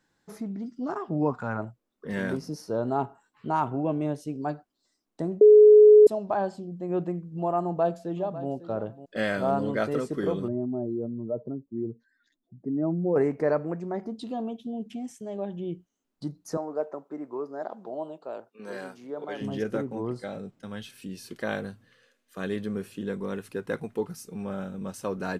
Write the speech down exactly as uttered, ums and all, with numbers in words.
fui brinco na rua, cara. É. Bem sincero, na, na rua mesmo, assim, mas tem que ser um bairro assim, tem, eu tenho que morar num bairro que seja um bom, cara. É, num lugar tranquilo. Esse problema aí, num lugar tranquilo. Que nem eu morei, que era bom demais, que antigamente não tinha esse negócio de, de ser um lugar tão perigoso, não era bom, né, cara? É, hoje em dia, hoje mais, em mais dia tá complicado, tá mais difícil, cara. Falei de meu filho agora, fiquei até com um pouco uma, uma saudade.